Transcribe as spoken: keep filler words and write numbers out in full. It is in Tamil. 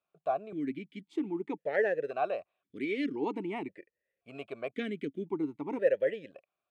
தண்ணி ஒழுகி கிச்சன் முழுக்க பாழாகிறதுனால ஒரே ரோதனையா இருக்கு. இன்னைக்கு மெக்கானிக்க கூப்பிடுறது தவிர வேற வழி இல்லை.